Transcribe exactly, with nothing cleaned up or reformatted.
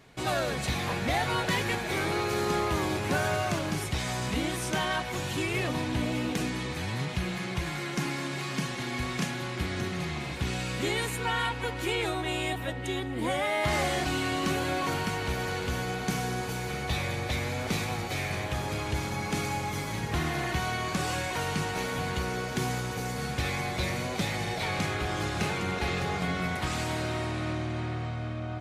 Kill me if I didn't have you.